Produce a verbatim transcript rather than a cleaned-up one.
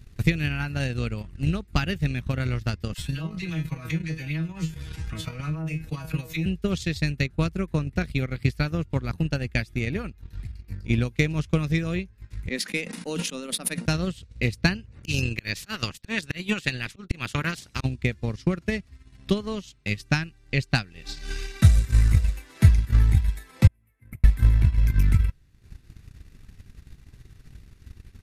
en Aranda de Duero. No parece mejorar los datos. La última información que teníamos nos hablaba de cuatrocientos sesenta y cuatro contagios registrados por la Junta de Castilla y León. Y lo que hemos conocido hoy es que ocho de los afectados están ingresados, tres de ellos en las últimas horas, aunque por suerte todos están estables.